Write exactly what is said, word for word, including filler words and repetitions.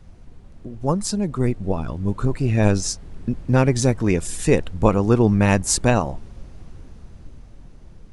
Once in a great while, Mukoki has n- not exactly a fit, but a little mad spell.